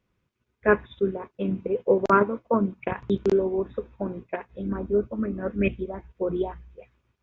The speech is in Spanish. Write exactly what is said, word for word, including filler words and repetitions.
Cápsula entre ovado-cónica y globoso-cónica, en mayor o menor medida coriácea.